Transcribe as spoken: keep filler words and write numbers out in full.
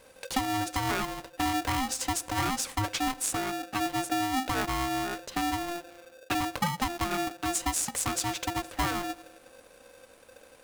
accused of rape and praised his boy's fortunate son and his own daughter for time, and appointed them as his successors to the throne.